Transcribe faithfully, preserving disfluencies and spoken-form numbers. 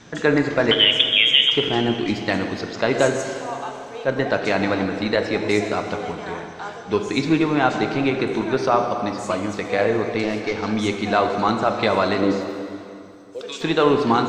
करने से पहले इसके फैन है तो इस चैनल को सब्सक्राइब कर कर दें ताकि आने वाली मज़ीद ऐसी अपडेट्स आप तक पहुँचते हैं। दोस्तों इस वीडियो में आप देखेंगे कि तुर्गस साहब अपने सिपाहियों से कह रहे होते हैं कि हम ये किला उस्मान साहब के हवाले नहीं, दूसरी तरफ उस्मान